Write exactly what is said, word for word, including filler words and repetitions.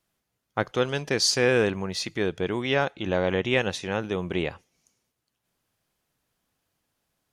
Actualmente es sede del municipio de Perugia y la Galería Nacional de Umbría.